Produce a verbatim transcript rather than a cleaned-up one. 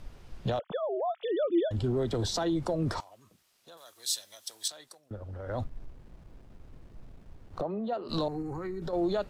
有人叫佢做西宮琴，因為佢成日做西宮娘娘。咁一路去到一